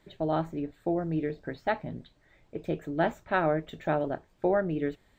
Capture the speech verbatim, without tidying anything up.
velocity of four meters per second, it takes less power to travel at four meters